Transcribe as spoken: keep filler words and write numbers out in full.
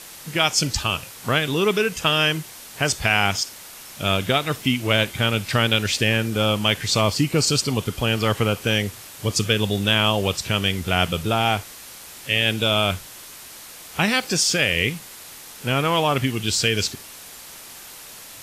got some time, right? A little bit of time has passed, uh, gotten our feet wet, kind of trying to understand uh, Microsoft's ecosystem, what the plans are for that thing, what's available now, what's coming, blah, blah, blah. And uh, I have to say, now I know a lot of people just say this